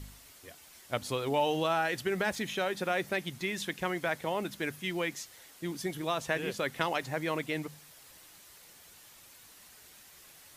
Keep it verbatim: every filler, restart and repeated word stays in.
Yeah, absolutely. Well, uh, it's been a massive show today. Thank you, Diz, for coming back on. It's been a few weeks since we last had yeah. you, so I can't wait to have you on again.